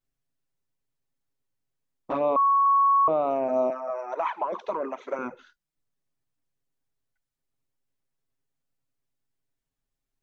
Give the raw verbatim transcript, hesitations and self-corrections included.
اه. آه، لحمة اكتر ولا فراخ؟